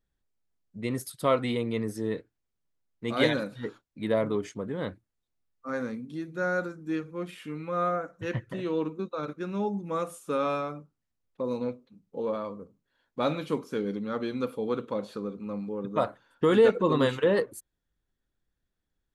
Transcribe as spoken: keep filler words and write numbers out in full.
Deniz tutardı yengenizi. Ne Aynen. giyerse giderdi hoşuma, değil mi? Aynen. Giderdi hoşuma hep diyordu dargın olmazsa falan o, o abi. Ben de çok severim ya. Benim de favori parçalarımdan bu arada. Bak şöyle Giderdi yapalım hoşuma. Emre.